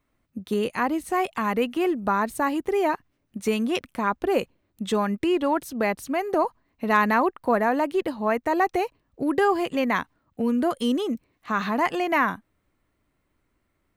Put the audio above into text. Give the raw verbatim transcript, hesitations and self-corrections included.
ᱜᱮᱼᱟᱨᱮ ᱥᱟᱭ ᱟᱨᱮ ᱜᱮᱞ ᱵᱟᱨ ᱥᱟᱹᱦᱤᱛ ᱨᱮᱭᱟᱜ ᱡᱮᱜᱮᱫ ᱠᱟᱯ ᱨᱮ ᱡᱚᱱᱴᱤ ᱨᱳᱰᱥ ᱵᱮᱴᱥᱢᱮᱱ ᱫᱚ ᱨᱟᱱᱼᱟᱣᱩᱴ ᱠᱚᱨᱟᱣ ᱞᱟᱹᱜᱤᱫ ᱦᱚᱭ ᱛᱟᱞᱟᱛᱮ ᱩᱰᱟᱹᱣ ᱦᱮᱡ ᱞᱮᱱᱟ ᱩᱱᱫᱚ ᱤᱧᱤᱧ ᱦᱟᱦᱟᱲᱟᱜ ᱞᱮᱱᱟ ᱾